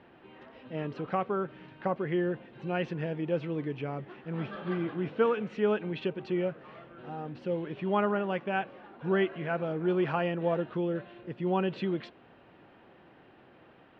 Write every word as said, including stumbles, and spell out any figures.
And so copper, copper here, it's nice and heavy, does a really good job. And we, we, we fill it and seal it and we ship it to you. Um, so if you want to run it like that, great, you have a really high-end water cooler. If you wanted to